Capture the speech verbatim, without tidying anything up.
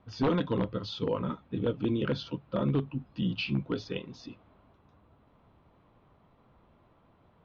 L'azione con la persona deve avvenire sfruttando tutti i cinque sensi.